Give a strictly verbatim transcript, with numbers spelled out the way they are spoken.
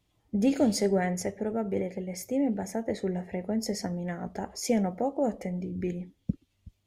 Di conseguenza è probabile che le stime basate sulla frequenza esaminata siano poco attendibili.